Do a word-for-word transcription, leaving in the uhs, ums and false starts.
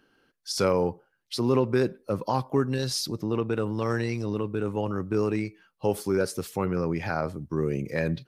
So just a little bit of awkwardness with a little bit of learning, a little bit of vulnerability. Hopefully that's the formula we have brewing. And